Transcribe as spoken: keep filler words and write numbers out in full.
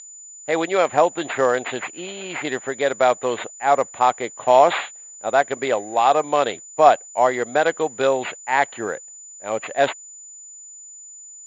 Hey, when you have health insurance, it's easy to forget about those out-of-pocket costs. Now, that can be a lot of money, but are your medical bills accurate? Now, it's estimated